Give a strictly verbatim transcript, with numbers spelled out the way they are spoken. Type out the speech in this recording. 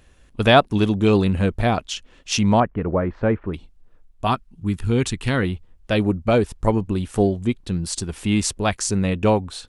Without the little girl in her pouch, she might get away safely, but with her to carry, they would both probably fall victims to the fierce blacks and their dogs.